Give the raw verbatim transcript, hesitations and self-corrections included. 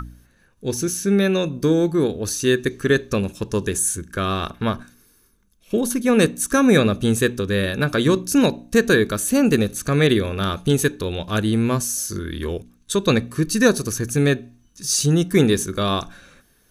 おすすめの道具を教えてくれとのことですが、まあ、宝石をね、掴むようなピンセットで、なんかよっつの手というか線でね、掴めるようなピンセットもありますよ。ちょっとね、口ではちょっと説明しにくいんですが、